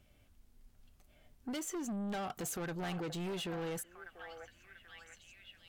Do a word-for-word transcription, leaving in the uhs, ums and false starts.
This is not the sort of language usually